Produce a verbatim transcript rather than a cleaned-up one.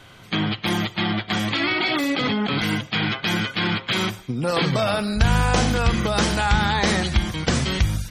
Number nine, number nine.